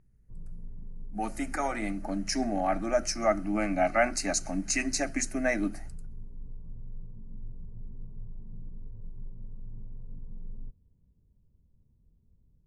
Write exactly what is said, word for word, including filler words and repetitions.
Botika horien kontsumo arduratsuak duen garrantziaz kontzientzia piztu nahi dute.